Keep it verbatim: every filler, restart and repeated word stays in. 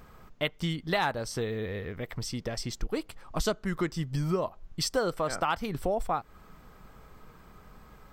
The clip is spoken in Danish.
at de lærer deres, øh, hvad kan man sige, deres historik, og så bygger de videre, i stedet for at starte ja. helt forfra.